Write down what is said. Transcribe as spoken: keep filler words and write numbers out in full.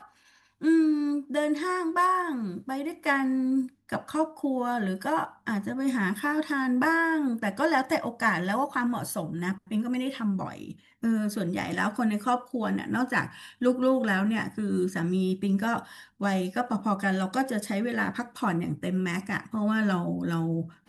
อืมเดินห้างบ้างไปด้วยกันกับครอบครัวหรือก็อาจจะไปหาข้าวทานบ้างแต่ก็แล้วแต่โอกาสแล้วว่าความเหมาะสมนะปิงก็ไม่ได้ทำบ่อยเออส่วนใหญ่แล้วคนในครอบครัวเนี่ยนอกจากลูกๆแล้วเนี่ยคือสามีปิงก็วัยก็พอๆกันเราก็จะใช้เวลาพักผ่อนอย่างเต็มแม็กอะเพราะว่าเราเรา